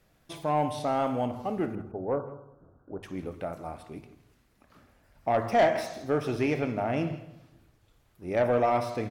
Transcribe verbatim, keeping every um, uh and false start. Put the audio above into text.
from Psalm one hundred four, which we looked at last week. Our text, verses eight and nine, the everlasting